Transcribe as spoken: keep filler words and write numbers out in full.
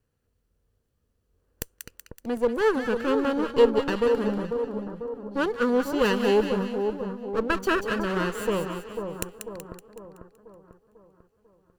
Mese bɔɔl kakrama no egu adaka mu. Wɔn ahosuo yɛ ahaebu. Ɔbɛkyɛ anawase.